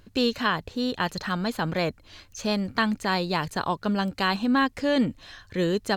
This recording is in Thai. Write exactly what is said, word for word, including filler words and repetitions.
ปีค่ะที่อาจจะทำไม่สำเร็จเช่นตั้งใจอยากจะออกกำลังกายให้มากขึ้นหรือจะ